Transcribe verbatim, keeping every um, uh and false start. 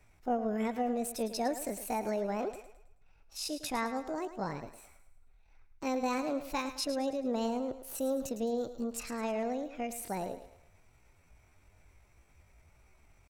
For wherever Mister Joseph Sedley went, she traveled likewise, and that infatuated man seemed to be entirely her slave.